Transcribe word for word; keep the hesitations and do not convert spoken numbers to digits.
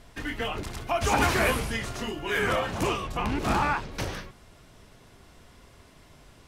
Begun. One of these two will emerge.